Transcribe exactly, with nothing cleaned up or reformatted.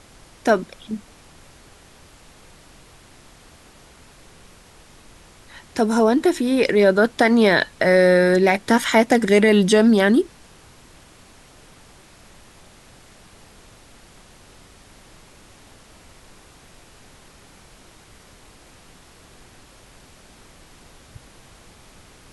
طب طب هو انت في رياضات تانية آه لعبتها في حياتك غير الجيم يعني؟